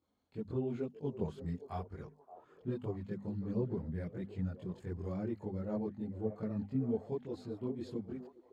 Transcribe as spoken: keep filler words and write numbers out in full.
ќе продолжат од осми април. Летовите кон Мелбурн беа прекинати од февруари, кога работник во карантин во хотел се здоби со брит